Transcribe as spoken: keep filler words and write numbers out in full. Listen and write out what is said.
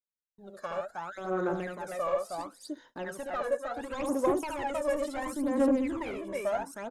no caso, na Microsoft, aí você passa tudo igual se você tivesse um videogame mesmo, sabe?